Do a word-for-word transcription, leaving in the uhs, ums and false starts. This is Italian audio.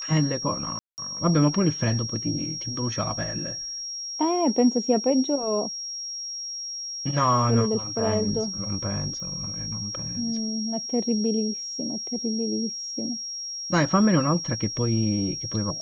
Pelle co- no. Vabbè, ma pure il freddo poi ti, ti brucia la pelle. Eh, penso sia peggio No, quello no, del non penso, freddo. non penso, eh, non penso. Mm, è terribilissimo, è terribilissimo. Dai, fammene un'altra che poi, che poi va.